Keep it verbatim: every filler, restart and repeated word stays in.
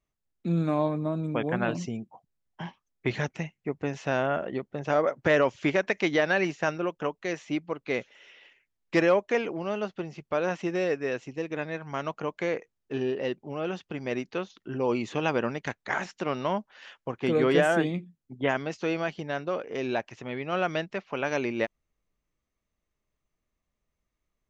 No, no, Fue Canal ninguno. cinco. Fíjate, yo pensaba, yo pensaba, pero fíjate que ya analizándolo creo que sí, porque creo que el- uno de los principales así de, de así del Gran Hermano, creo que el- el- uno de los primeritos lo hizo la Verónica Castro, ¿no? Porque Creo yo que ya, sí. ya me estoy imaginando, eh, la que se me vino a la mente fue la Galilea